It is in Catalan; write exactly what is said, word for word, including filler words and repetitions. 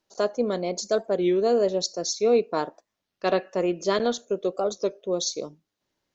estat i maneig del període de gestació i part, caracteritzant els protocols d'actuació.